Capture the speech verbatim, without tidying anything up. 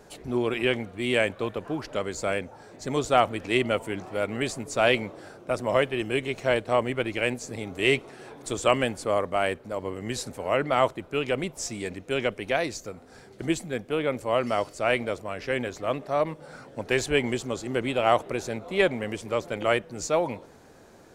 nur irgendwie ein toter Buchstabe sein. Sie muss auch mit Leben erfüllt werden. Wir müssen zeigen, dass wir heute die Möglichkeit haben, über die Grenzen hinweg zusammenzuarbeiten. Aber wir müssen vor allem auch die Bürger mitziehen, die Bürger begeistern. Wir müssen den Bürgern vor allem auch zeigen, dass wir ein schönes Land haben. Und deswegen müssen wir es immer wieder auch präsentieren. Wir müssen das den Leuten sagen.